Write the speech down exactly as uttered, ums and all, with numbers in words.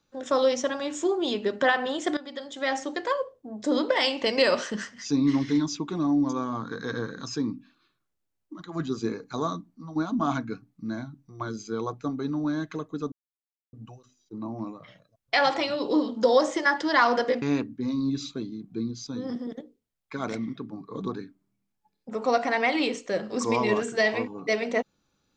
me falou isso era meio formiga. Pra mim, se a bebida não tiver açúcar, tá tudo bem, entendeu? Sim, não tem açúcar não. Ela é, é, assim, como é que eu vou dizer? Ela não é amarga, né? Mas ela também não é aquela coisa doce, não. Ela Ela tem o, o doce natural da bebida. é bem isso aí, bem isso aí. Uhum. Cara, é muito bom. Eu adorei. Vou colocar na minha lista. Os mineiros Coloca, por devem, favor. devem ter.